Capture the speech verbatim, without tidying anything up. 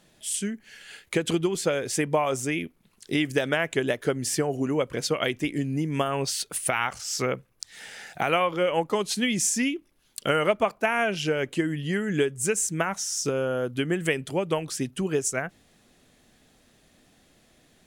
dessus que Trudeau s'est basé. Et évidemment que la commission Rouleau, après ça, a été une immense farce. Alors, euh, on continue ici. Un reportage euh, qui a eu lieu le dix mars euh, deux mille vingt-trois, donc c'est tout récent.